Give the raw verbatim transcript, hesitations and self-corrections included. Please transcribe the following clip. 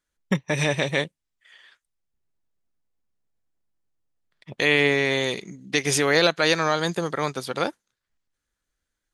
Eh, de que si voy a la playa normalmente me preguntas, ¿verdad?